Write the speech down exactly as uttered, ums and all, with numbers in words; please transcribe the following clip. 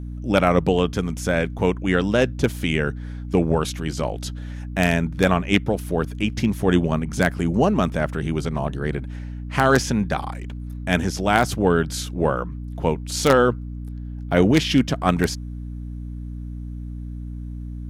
let out a bulletin that said, quote, "We are led to fear the worst result." And then on April fourth, eighteen forty-one, exactly one month after he was inaugurated, Harrison died. And his last words were, quote, "Sir, I wish you to understand